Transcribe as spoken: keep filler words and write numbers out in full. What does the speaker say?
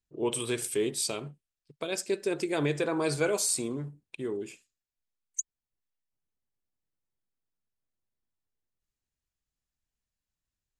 outros efeitos, sabe? Parece que antigamente era mais verossímil que hoje.